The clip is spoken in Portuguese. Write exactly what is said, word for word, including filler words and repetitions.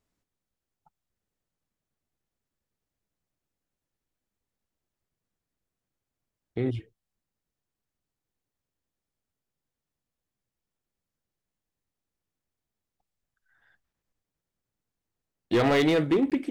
Entendi. E é uma ilhinha bem